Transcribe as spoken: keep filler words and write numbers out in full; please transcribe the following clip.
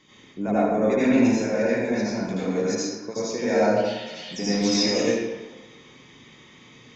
La propia ministra de Defensa, Dolores Cospedal, denunció